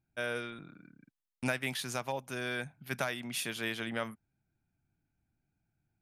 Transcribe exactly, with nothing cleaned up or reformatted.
największe zawody. Wydaje mi się, że jeżeli miałem